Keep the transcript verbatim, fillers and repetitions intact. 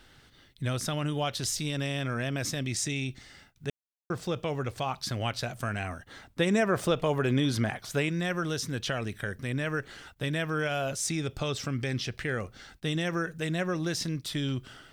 You know, someone who watches C N N or M S N B C, they never flip over to Fox and watch that for an hour. They never flip over to Newsmax. They never listen to Charlie Kirk. They never, they never uh, see the post from Ben Shapiro. They never, they never listen to